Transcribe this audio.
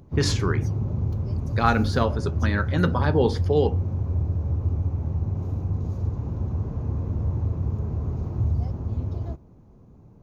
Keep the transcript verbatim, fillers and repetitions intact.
history. God himself is a planner, and the Bible is full of